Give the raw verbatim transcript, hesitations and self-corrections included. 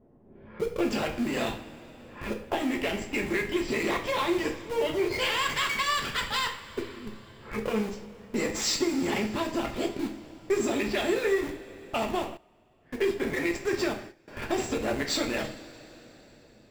Und hat mir eine ganz gemütliche Jacke angezogen. Und jetzt stehen hier ein paar Tabletten. Die soll ich einlegen. Aber ich bin mir nicht sicher. Hast du damit schon erfahren?